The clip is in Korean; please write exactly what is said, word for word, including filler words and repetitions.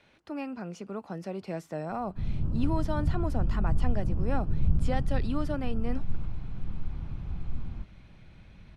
통행 방식으로 건설이 되었어요. 이 호선, 삼 호선 다 마찬가지고요. 지하철 이 호선에 있는